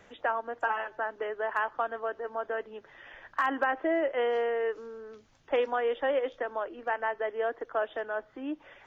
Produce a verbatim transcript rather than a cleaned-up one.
هجدهم فرزند به ازای هر خانواده ما داریم. البته پیمایش‌های اجتماعی و نظریات کارشناسی